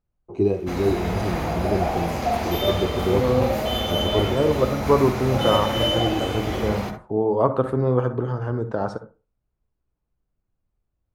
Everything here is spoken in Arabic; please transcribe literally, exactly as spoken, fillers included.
كده ازاي الناس اللي متعمدة مثلا بتحب القدرات ففكرت يعني فيه. بحب برضه الفيلم بتاع أحمد حلمي بتاع زكي شان، وأكتر فيلم بحبه لأحمد حلمي بتاع عسل.